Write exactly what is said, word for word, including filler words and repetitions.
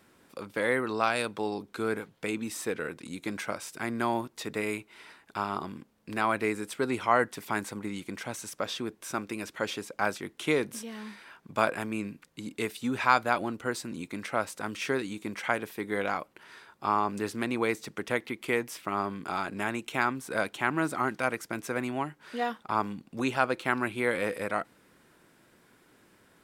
a very reliable, good babysitter that you can trust. I know today, um, nowadays, it's really hard to find somebody that you can trust, especially with something as precious as your kids. Yeah. But, I mean, if you have that one person that you can trust, I'm sure that you can try to figure it out. Um, there's many ways to protect your kids from uh, nanny cams. Uh, cameras aren't that expensive anymore. Yeah. Um, we have a camera here at, at our...